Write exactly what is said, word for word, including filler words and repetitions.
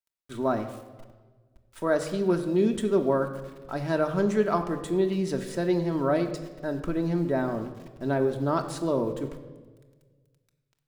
life. For as he was new to the work, I had a hundred opportunities of setting him right and putting him down, and I was not slow to